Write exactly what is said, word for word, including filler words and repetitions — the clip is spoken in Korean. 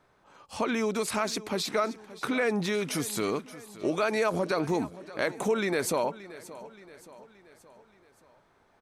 헐리우드 사십팔 시간 클렌즈 주스, 오가니아 화장품 에콜린에서